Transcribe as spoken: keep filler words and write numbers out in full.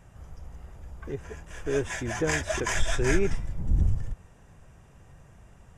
If at first you don't succeed,